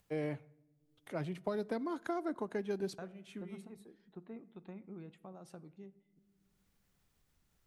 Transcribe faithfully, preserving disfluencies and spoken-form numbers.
É. A gente pode até marcar, velho, qualquer dia desse pra gente Eu não ir. sei se tu tem, tu tem, eu ia te falar, sabe o quê?